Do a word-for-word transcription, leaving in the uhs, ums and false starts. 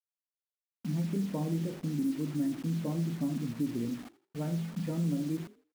Michael Paul is a single, good man, sing song to song exuberance, while John Mullis